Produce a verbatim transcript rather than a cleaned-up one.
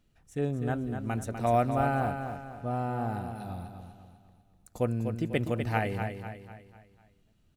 ซึ่งนั่นมันสะท้อนว่าว่าคนที่เป็นคนไทย